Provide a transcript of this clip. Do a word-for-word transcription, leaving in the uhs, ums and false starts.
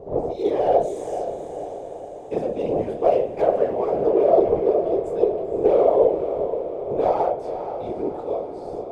Yes. Is it being used by everyone the way Automobile Kids think? No, not even close.